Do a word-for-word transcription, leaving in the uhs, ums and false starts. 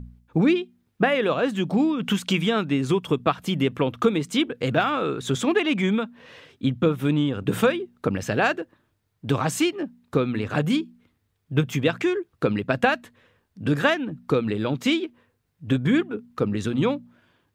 Oui, bah et le reste du coup, tout ce qui vient des autres parties des plantes comestibles, eh ben, euh, ce sont des légumes. Ils peuvent venir de feuilles, comme la salade, de racines, comme les radis, de tubercules, comme les patates, de graines, comme les lentilles, de bulbes, comme les oignons,